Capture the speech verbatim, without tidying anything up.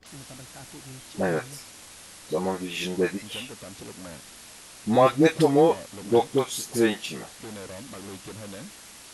Evet. Zaman Vision dedik. Magneto mu? Doktor Strange mi?